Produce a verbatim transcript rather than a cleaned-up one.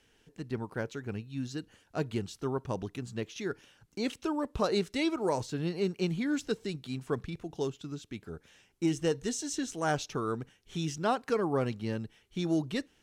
The Democrats are going to use it against the Republicans next year. If the Repu- if David Ralston, and, and, and here's the thinking from people close to the speaker, is that this is his last term. He's not going to run again. He will get